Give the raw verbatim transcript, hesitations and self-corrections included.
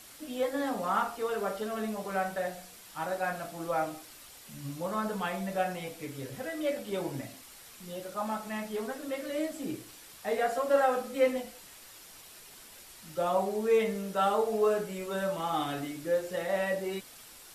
කියන වාක්‍යවල වචන වලින් ඔයගලන්ට අරගන්න පුළුවන් මොනවද මයින්ඩ් ගන්න එක කියලා. හැබැයි මේක කියවුන්නේ නැහැ. මේක කමක් නැහැ කියවුනත් මේක ලේසි. ඇයි යසෝදරාවට කියන්නේ? ගව්වෙන් ගව්ව දිව මාලිග සෑදේ